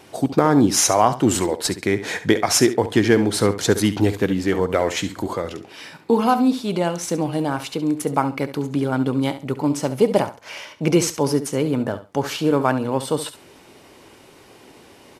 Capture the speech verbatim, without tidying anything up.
Chutnání salátu z lociky by asi otěže musel převzít některý z jeho dalších kuchařů. U hlavních jídel si mohli návštěvníci banketu v Bílém domě dokonce vybrat. K dispozici jim byl pošírovaný losos